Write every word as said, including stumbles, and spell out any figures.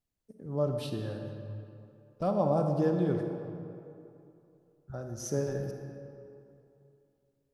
Var bir şey yani. Tamam hadi geliyorum. Hadi se